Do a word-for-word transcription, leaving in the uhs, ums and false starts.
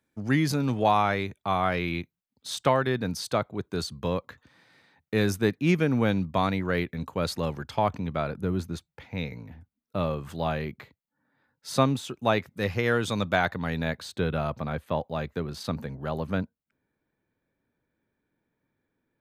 reason why I started and stuck with this book is that even when Bonnie Raitt and Questlove were talking about it, there was this ping of like some s- like the hairs on the back of my neck stood up and I felt like there was something relevant